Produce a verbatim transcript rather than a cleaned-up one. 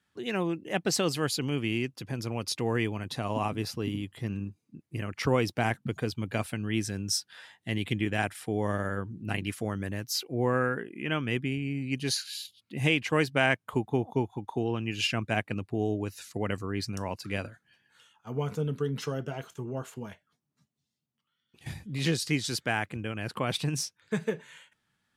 you know, episodes versus a movie, it depends on what story you want to tell. Obviously, you can, you know, Troy's back because MacGuffin reasons, and you can do that for ninety-four minutes. Or, you know, maybe you just, hey, Troy's back, cool, cool, cool, cool, cool, and you just jump back in the pool with, for whatever reason, they're all together. I want them to bring Troy back the Worf way. You just, he's just back and don't ask questions.